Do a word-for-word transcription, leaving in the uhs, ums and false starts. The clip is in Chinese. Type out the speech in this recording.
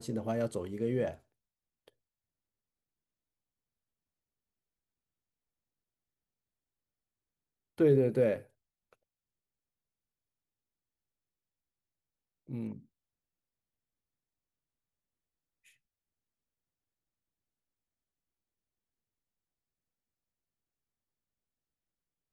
性的话要走一个月。对对对，嗯，